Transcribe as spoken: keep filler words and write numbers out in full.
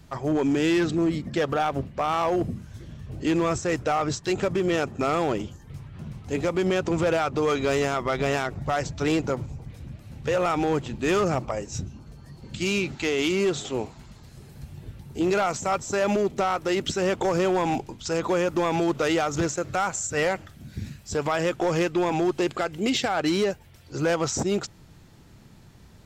a rua mesmo e quebrava o pau e não aceitava. Isso tem cabimento não, aí. Tem cabimento um vereador ganhar, vai ganhar quase trinta. Pelo amor de Deus, rapaz. Que que é isso? Engraçado, você é multado aí pra você recorrer uma, pra você recorrer de uma multa aí, às vezes você tá certo. Você vai recorrer de uma multa aí por causa de mixaria. Eles levam cinco,